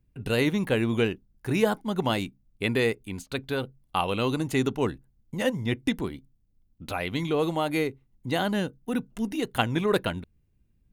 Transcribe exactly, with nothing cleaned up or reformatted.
Driving കഴിവുകൾ ക്രിയാത്മകമായി എന്റെ ഇൻസ്ട്രക്ടർ അവലോകനം ചെയ്തപ്പോൾ ഞാൻ ഞെട്ടിപ്പോയി. ഡ്രൈവിംഗ് ലോകമാകെ ഞാന് ഒരു പുതിയ കണ്ണിലൂടെ കണ്ടു.